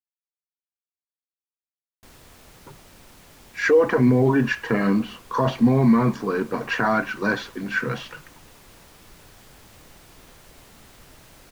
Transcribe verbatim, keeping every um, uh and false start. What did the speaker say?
Shorter mortgage terms cost more monthly but charge less interest.